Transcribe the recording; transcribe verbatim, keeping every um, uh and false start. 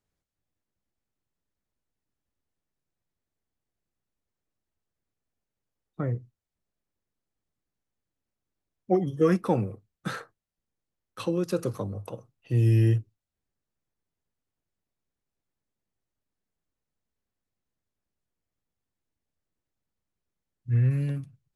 はい。お、意外かも。かぼちゃとかもか。へえ。うーん。